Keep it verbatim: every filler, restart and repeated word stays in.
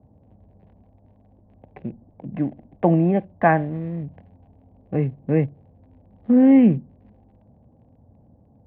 อยู่ตรงนี้ละกันเฮ้ยเฮ้ยเฮ้ย